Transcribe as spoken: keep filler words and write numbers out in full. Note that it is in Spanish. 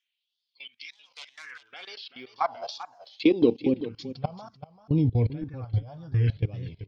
Contiene localidades rurales y urbanas, siendo Puerto Pueblama un importante balneario de este valle.